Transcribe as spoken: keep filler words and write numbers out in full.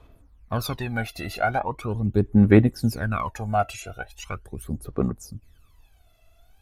Außerdem möchte ich alle Autoren bitten, wenigstens eine automatische Rechtschreibprüfung zu benutzen.